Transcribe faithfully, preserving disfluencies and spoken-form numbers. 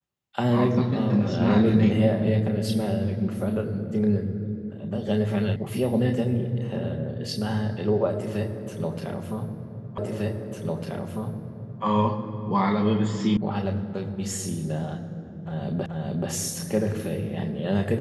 أنا نجم آه، يعني من هي هي كان اسمها نجم فعلًا، دي من ال الأغاني فعلًا. وفي أغنية تاني آآ اسمها الوقت فات لو تعرفها، الوقت فات لو تعرفها؟ آه، وعلى باب السيما. وعلى باب السيما آآ ب بس كده كفاية، يعني أنا كده